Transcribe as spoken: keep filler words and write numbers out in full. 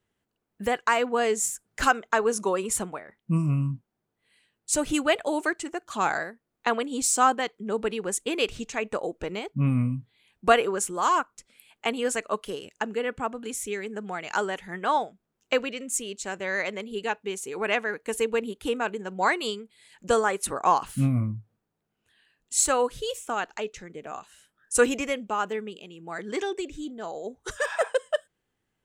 that I was come I was going somewhere. Mm-hmm. So he went over to the car, and when he saw that nobody was in it, he tried to open it, mm-hmm. but it was locked. And he was like, okay, I'm going to probably see her in the morning. I'll let her know. And we didn't see each other, and then he got busy or whatever, because when he came out in the morning, the lights were off. Mm-hmm. So he thought I turned it off. So he didn't bother me anymore. Little did he know